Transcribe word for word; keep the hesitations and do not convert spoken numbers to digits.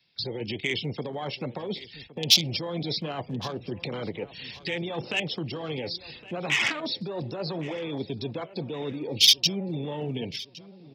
of Education for the Washington Post, and she joins us now from Hartford, Connecticut. Danielle, thanks for joining us. Now, the House bill does away with the deductibility of student loan interest.